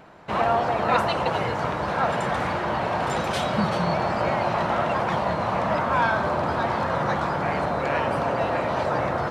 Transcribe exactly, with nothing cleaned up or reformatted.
I was thinking about this.